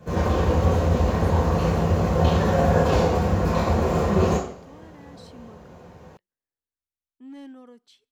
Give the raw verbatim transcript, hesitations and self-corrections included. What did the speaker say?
Nenorocit